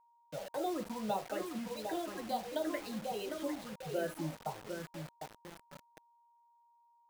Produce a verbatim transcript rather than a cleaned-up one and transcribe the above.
Only talking about fights because we got number eighteen versus five.